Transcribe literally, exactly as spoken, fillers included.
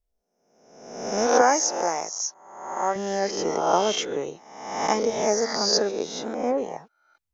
Rice paddies are near to the olive tree, and it has a conservation area.